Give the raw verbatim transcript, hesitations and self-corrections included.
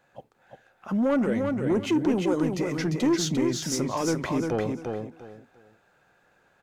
I'm wondering, I'm wondering would you be would willing you to introduce, introduce me to some, some other people, people